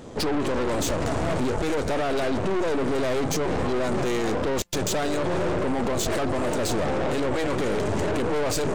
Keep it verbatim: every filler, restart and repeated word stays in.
Mucho gusto reconocerlo y espero estar a la altura de lo que él ha hecho durante todos estos años como concejal por nuestra ciudad. Es lo menos que, que puedo hacer